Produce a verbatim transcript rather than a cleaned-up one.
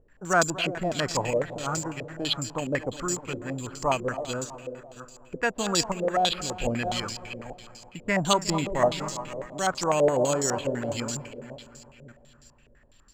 Rabbits you can't make a horse, and a hundred decisions don't make a proof, as the English proverb says. But that's only from the rational point of view. You can't help being partial. After all, a lawyer is only human.